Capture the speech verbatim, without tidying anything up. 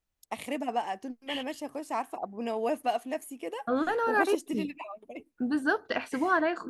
اخربها بقى طول ما انا ماشيه، اخش عارفه ابو نواف بقى في نفسي كده الله ينور واخش اشتري اللي عليكي. انا عاوزاه. بالظبط، احسبوها عليا